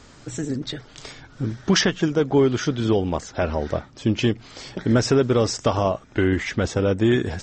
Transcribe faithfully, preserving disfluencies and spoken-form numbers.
Sizince? Bu şəkildə qoyuluşu düz olmaz hər halda. Çünki məsələ biraz daha böyük məsələdir.